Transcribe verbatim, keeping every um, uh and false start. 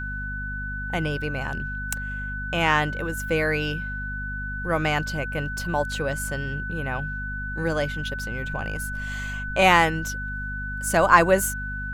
a Navy man. And it was very romantic and tumultuous and, you know, relationships in your twenties. And so I was